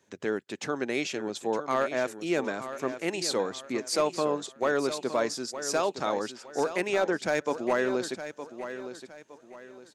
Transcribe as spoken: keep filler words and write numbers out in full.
that their determination was for R F E M F from any source, be it cell phones, wireless devices, cell towers, or any other type of wireless